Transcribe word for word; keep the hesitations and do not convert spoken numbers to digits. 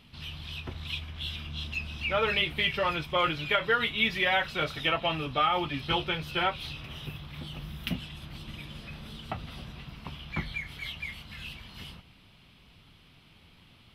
Another neat feature on this boat is it's got very easy access to get up onto the bow with these built-in steps.